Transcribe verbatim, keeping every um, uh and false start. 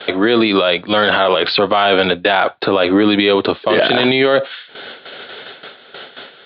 like, really like learn how to like survive and adapt to like really be able to function yeah. in New York.